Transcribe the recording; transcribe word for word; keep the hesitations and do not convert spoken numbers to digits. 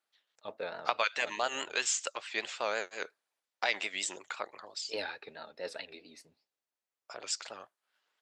Aber, Aber der äh, Mann ist auf jeden Fall eingewiesen im Krankenhaus. Ja, genau, der ist eingewiesen. Alles klar.